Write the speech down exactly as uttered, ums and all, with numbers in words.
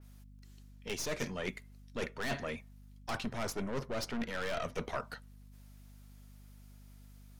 A second lake, Lake Brantley, occupies the northwestern area of the park.